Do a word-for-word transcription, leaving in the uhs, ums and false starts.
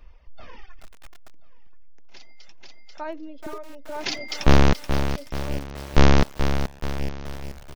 Greif mich an, greif mich an, greif mich an.